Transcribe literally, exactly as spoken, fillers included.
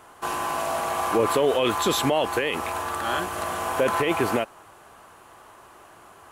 Well, it's, oh, it's a small tank. Huh? That tank is not...